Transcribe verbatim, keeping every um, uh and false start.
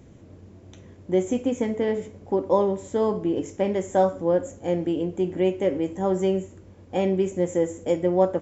the city centre could also be expanded southwards and be integrated with housings and businesses at the waterfront